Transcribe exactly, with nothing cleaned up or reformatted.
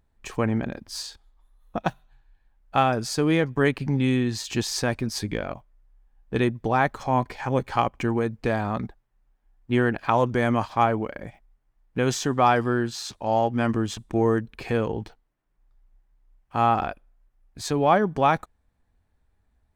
twenty minutes. uh, so we have breaking news just seconds ago that a Black Hawk helicopter went down near an Alabama highway. No survivors, all members aboard killed. Uh, so why are Black